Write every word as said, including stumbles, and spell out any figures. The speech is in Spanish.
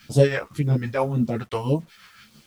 O sea, finalmente aguantar todo.